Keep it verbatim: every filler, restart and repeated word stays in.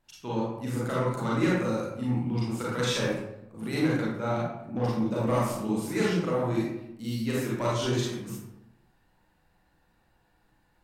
что из-за короткого лета им нужно сокращать время, когда можно будет добраться до свежей травы, и если поджечь